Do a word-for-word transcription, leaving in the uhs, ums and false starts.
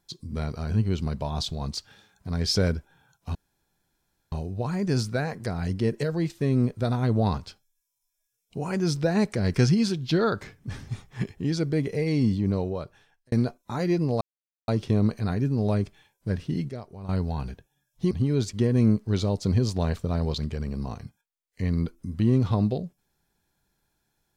that I think he was my boss once. And I said, uh, why does that guy get everything that I want? Why does that guy? Because he's a jerk. He's a big A, you know what. And I didn't like him, and I didn't like that he got what I wanted. He, he was getting results in his life that I wasn't getting in mine. And being humble